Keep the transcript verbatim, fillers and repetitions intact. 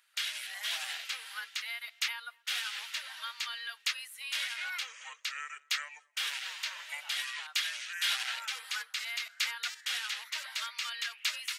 My daddy Alabama, mama Louisiana. My daddy Alabama, mama Louisiana. My daddy Alabama, mama Louisiana.